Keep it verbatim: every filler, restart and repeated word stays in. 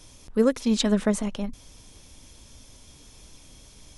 We looked at each other for a second.